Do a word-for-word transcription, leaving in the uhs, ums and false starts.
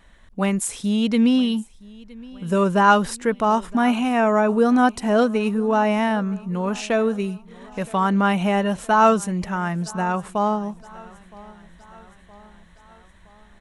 Whence heed me. Though thou strip off my hair, I will not tell thee who I am, nor show thee, if on my head a thousand times thou fall.